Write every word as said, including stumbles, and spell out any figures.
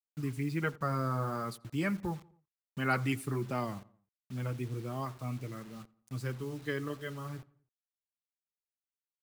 difíciles para su tiempo, me las disfrutaba. Me las disfrutaba bastante, la verdad. No sé tú qué es lo que más